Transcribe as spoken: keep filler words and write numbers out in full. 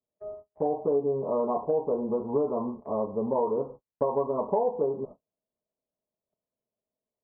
pulsating, or not pulsating, but rhythm of the motive. But we're going to pulsate